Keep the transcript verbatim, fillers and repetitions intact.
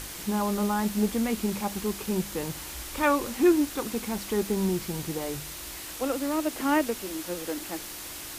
Now on the line from the Jamaican capital, Kingston. Carol, who has Doctor Castro been meeting today? Well, it was a rather tired-looking President Castro.